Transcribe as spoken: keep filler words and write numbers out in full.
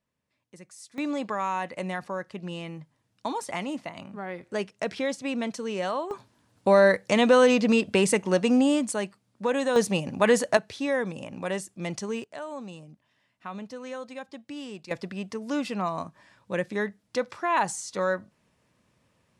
is extremely broad, and therefore it could mean almost anything. Right. Like, appears to be mentally ill or inability to meet basic living needs. Like, what do those mean? What does appear mean? What does mentally ill mean? How mentally ill do you have to be? Do you have to be delusional? What if you're depressed or